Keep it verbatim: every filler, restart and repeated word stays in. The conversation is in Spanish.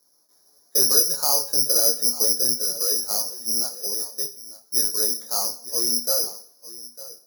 El Break House central se encuentra entre el Break House Sigma Oeste y el Break House Oriental.